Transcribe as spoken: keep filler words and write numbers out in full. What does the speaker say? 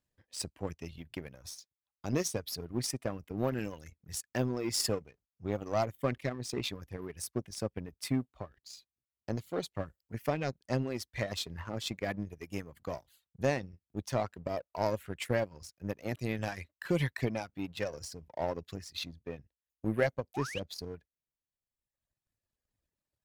support that you've given us. On this episode, we sit down with the one and only Miss Emily Sobit. We have a lot of fun conversation with her. We had to split this up into two parts. In the first part, we find out Emily's passion and how she got into the game of golf. Then, we talk about all of her travels and that Anthony and I could or could not be jealous of all the places she's been. We wrap up this episode